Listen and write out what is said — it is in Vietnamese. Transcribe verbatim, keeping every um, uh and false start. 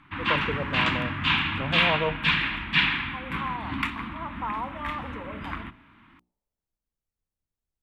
Thế còn trường hợp nào mà nó hay ho không? Hay ho à? Hay ho có nha. Ui dồi ôi,